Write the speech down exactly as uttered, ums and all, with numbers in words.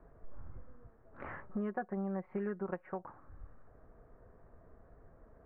Нет, это не насилие, дурачок.